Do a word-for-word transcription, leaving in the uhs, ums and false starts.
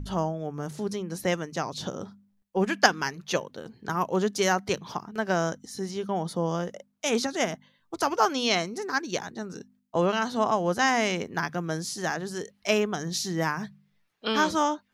从我们附近的 seven 叫车，我就等蛮久的，然后我就接到电话，那个司机跟我说哎、欸，小姐我找不到你耶，你在哪里啊？这样子我就跟他说哦，我在哪个门市啊，就是 A 门市啊、嗯、他说